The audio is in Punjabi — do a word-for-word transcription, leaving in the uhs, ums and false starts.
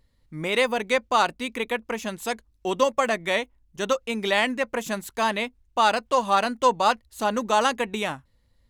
ਮੇਰੇ ਵਰਗੇ ਭਾਰਤੀ ਕ੍ਰਿਕਟ ਪ੍ਰਸ਼ੰਸਕ ਉਦੋਂ ਭੜਕ ਗਏ ਜਦੋਂ ਇੰਗਲੈਂਡ ਦੇ ਪ੍ਰਸ਼ੰਸਕਾਂ ਨੇ ਭਾਰਤ ਤੋਂ ਹਾਰਨ ਤੋਂ ਬਾਅਦ ਸਾਨੂੰ ਗਾਲ੍ਹਾਂ ਕੱਢੀਆਂ।